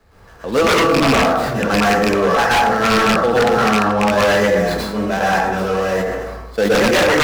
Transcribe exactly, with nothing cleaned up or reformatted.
a little bit much. You know, I might do a half turn, a full turn one way, and swing back another way. So you get